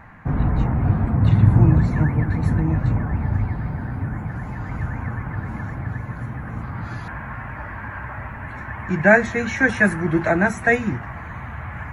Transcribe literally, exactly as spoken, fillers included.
Телефон не сработал снять. И дальше еще сейчас будут. Она стоит.